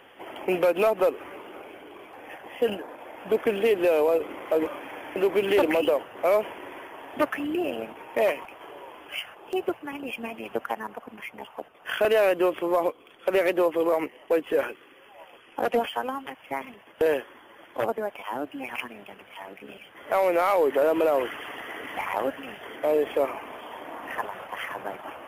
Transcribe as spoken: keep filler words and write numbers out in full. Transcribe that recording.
من بعد نهضر دوك الليل دوك الليل مدام ها دوك الليل اه هي دوك معليش معليش دوك انا دوك باش نرقد خليها غادي يوصل الله خليها غادي يوصل الله الله يسهل غادي يوصل الله الله يسهل اه وغادي تعاود لي راني ما تعاود ليش او نعاود انا ما نعاود تعاود لي اي صح خلاص صح باي باي